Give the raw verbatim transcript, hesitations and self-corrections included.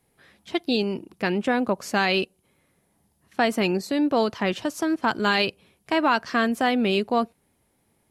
出現緊張局勢。費城宣布提出新法例，計劃限制美國